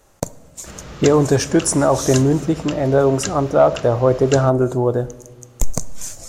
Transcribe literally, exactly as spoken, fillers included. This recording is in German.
Wir unterstützen auch den mündlichen Änderungsantrag, der heute behandelt wurde.